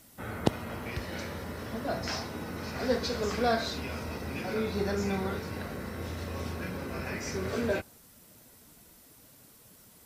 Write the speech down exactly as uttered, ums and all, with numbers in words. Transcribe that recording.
خلاص هذا تشغل فلاش يجي ذا المنور.